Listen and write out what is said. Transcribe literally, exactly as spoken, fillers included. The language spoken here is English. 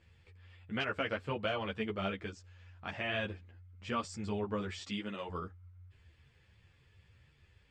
As a matter of fact, I feel bad when I think about it because I had Justin's older brother Steven over.